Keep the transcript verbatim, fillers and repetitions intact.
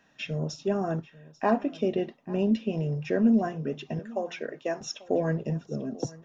Nationalist Jan advocated maintaining German language and culture against foreign influence.